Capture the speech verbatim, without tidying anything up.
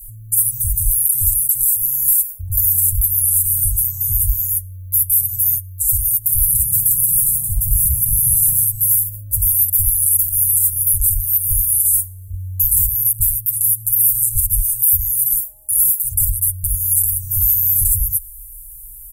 So many of these legends lost. Icicles hanging on my heart. I keep my sight closed to this in the night clothes. Balance all the tight roads. I'm trying to kick it, let the physics get inviting. Look into the gods, put my arms on it.